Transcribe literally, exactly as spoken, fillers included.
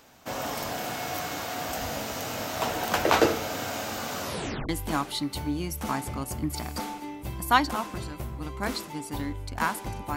There is the option to reuse the bicycles instead. A site operative will approach the visitor to ask if the